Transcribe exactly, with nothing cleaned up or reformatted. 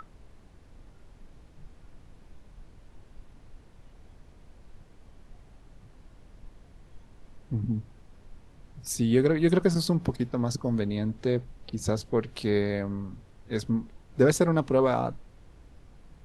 Ujú. Sí, yo creo, yo creo que eso es un poquito más conveniente, quizás porque mm, es, m- debe ser una prueba